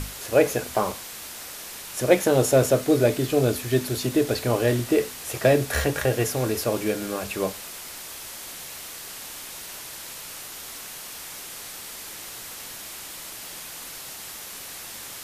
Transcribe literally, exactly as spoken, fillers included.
C'est vrai que c'est enfin, c'est vrai que ça, ça, ça pose la question d'un sujet de société parce qu'en réalité, c'est quand même très très récent l'essor du M M A, tu vois.